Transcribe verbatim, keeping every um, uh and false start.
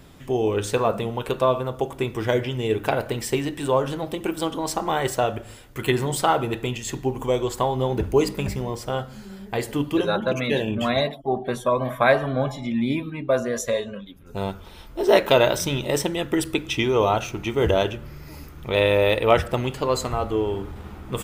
Pô, sei lá, tem uma que eu tava vendo há pouco tempo, Jardineiro. Cara, tem seis episódios e não tem previsão de lançar mais, sabe? Porque eles não sabem, depende se o público vai gostar ou não. Depois pensa em lançar. A estrutura Exatamente. é muito diferente. Não é, tipo, o pessoal não faz um monte de livro e baseia a série no livro. Ah. Mas é, cara, assim, essa é a minha perspectiva, eu acho, de verdade. É, eu acho que tá muito relacionado...